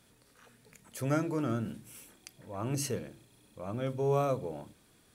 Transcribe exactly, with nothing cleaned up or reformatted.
중앙군은 왕실, 왕을 보호하고